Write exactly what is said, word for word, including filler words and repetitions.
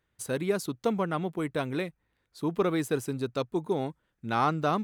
சரியா சுத்தம் பண்ணாம போயிட்டாங்களே! சூப்பர்வைசர் செஞ்ச தப்புக்கும் நான் தான்